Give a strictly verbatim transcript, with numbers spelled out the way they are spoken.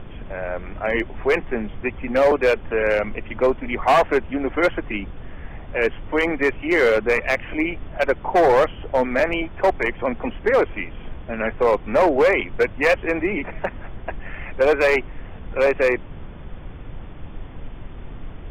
Um, I, for instance, did you know that um, if you go to the Harvard University, uh, spring this year, they actually had a course on many topics on conspiracies. And I thought, no way, but yes, indeed. that is a, that is a